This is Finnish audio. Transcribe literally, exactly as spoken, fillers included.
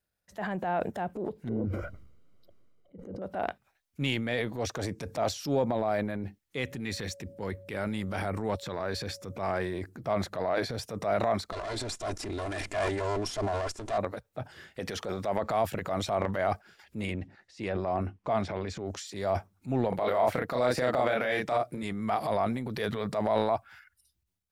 tähän tämä, tämä puuttuu. Mm. Että tuota... Niin, me, koska sitten taas suomalainen etnisesti poikkeaa niin vähän ruotsalaisesta tai tanskalaisesta tai ranskalaisesta, että sille on ehkä ei ole ollut samanlaista tarvetta. Että jos katsotaan vaikka Afrikan sarvea, niin siellä on kansallisuuksia. Mulla on paljon afrikkalaisia kavereita, niin mä alan niin kuin tietyllä tavalla